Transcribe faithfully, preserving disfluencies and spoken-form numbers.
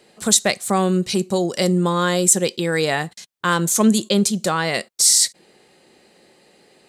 pushback from people in my sort of area um, from the anti-diet